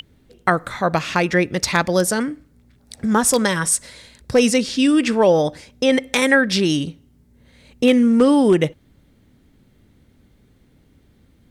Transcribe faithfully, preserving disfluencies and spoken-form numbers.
our carbohydrate metabolism. Muscle mass plays a huge role in energy, in mood,